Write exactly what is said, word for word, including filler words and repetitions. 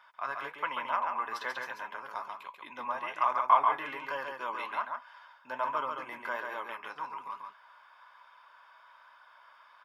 அதை கிளிக் பண்ணிங்கன்னா உங்களுடைய ஸ்டேட்டஸ் என்னன்றது காமிக்கும். இந்த மாதிரி ஆல்ரெடி லிங்க் ஆயிருக்கு அப்படின்னா இந்த நம்பர் வந்து லிங்க் ஆயிருக்கு அப்படின்றது உங்களுக்கு